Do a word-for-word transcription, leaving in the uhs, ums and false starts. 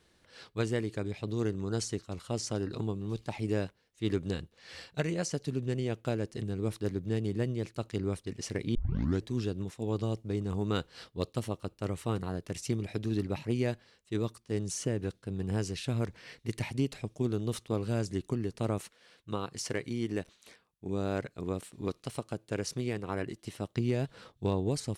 وذلك بحضور المنسقة الخاصة للأمم المتحدة في لبنان. الرئاسة اللبنانية قالت إن الوفد اللبناني لن يلتقي الوفد الإسرائيلي وتوجد مفاوضات بينهما، واتفق الطرفان على ترسيم الحدود البحرية في وقت سابق من هذا الشهر لتحديد حقول النفط والغاز لكل طرف مع إسرائيل، واتفقت رسميا على الاتفاقية ووصف